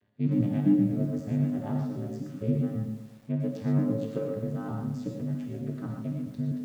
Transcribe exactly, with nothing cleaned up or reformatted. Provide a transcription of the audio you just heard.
Even the enemy was the same that Austerlitz created, and the town which broke with awe and supernaturally become impotent.